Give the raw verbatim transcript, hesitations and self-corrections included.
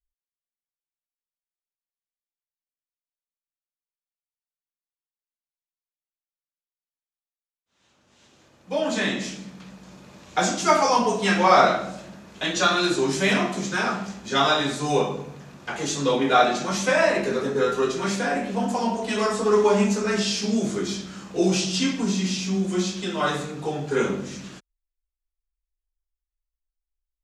Bom, gente, a gente vai falar um pouquinho agora, a gente já analisou os ventos, né? Já analisou a questão da umidade atmosférica, da temperatura atmosférica, e vamos falar um pouquinho agora sobre a ocorrência das chuvas, ou os tipos de chuvas que nós encontramos.